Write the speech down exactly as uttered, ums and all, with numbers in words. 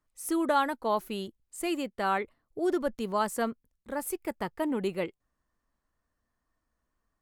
சூடான காஃபி, செய்தித்தாள், ஊதுபத்தி வாசம், ரசிக்கத்தக்க நொடிகள்.